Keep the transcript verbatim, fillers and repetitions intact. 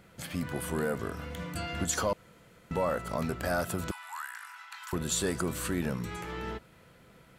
people forever, which call embark on the path of the warrior for the sake of freedom.